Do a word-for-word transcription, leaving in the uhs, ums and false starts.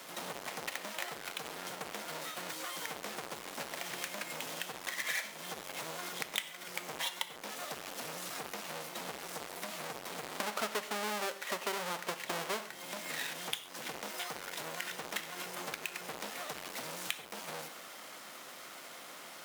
Kafesinden de sökelim hard diskimizi.